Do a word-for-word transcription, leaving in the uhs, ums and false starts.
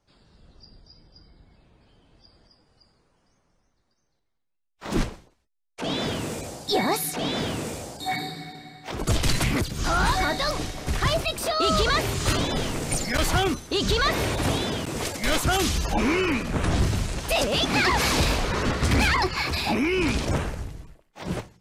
よし、波動解析ショー。行きます。よさん行きます。よさん、うん、ていか、うん、